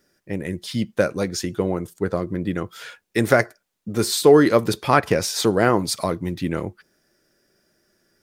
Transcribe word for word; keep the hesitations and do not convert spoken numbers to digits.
and, and keep that legacy going with Augmendino. In fact, the story of this podcast surrounds Augmendino.